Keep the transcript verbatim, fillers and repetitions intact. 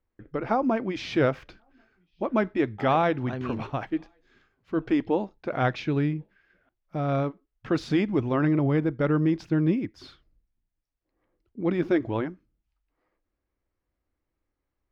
But how might we shift? What might be a guide we I mean, provide for people to actually uh, proceed with learning in a way that better meets their needs? What do you think, William?